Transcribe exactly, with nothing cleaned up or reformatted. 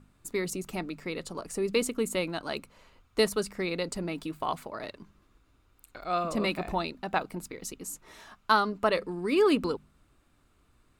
conspiracies can be created to look. So he's basically saying that, like, this was created to make you fall for it. Oh, to make okay. a point about conspiracies. Um, but it really blew